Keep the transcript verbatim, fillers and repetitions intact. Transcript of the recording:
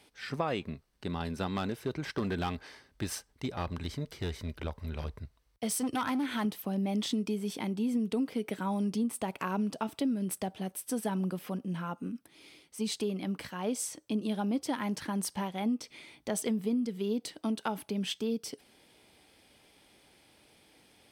schweigen gemeinsam eine Viertelstunde lang, bis die abendlichen Kirchenglocken läuten. Es sind nur eine Handvoll Menschen, die sich an diesem dunkelgrauen Dienstagabend auf dem Münsterplatz zusammengefunden haben. Sie stehen im Kreis, in ihrer Mitte ein Transparent, das im Winde weht und auf dem steht: